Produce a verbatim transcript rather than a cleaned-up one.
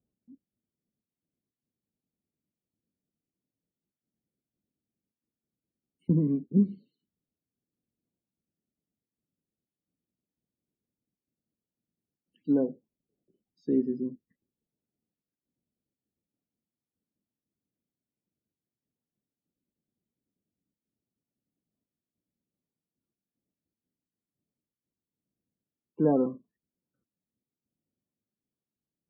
Claro, sí, sí, sí. Claro,